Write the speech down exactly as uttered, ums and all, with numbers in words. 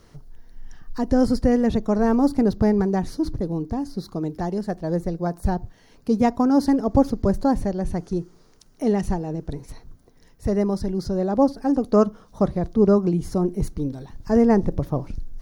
A todos ustedes les recordamos que nos pueden mandar sus preguntas, sus comentarios a través del WhatsApp que ya conocen o, por supuesto, hacerlas aquí en la sala de prensa. Cedemos el uso de la voz al doctor Jorge Arturo Glisson Espíndola. Adelante, por favor.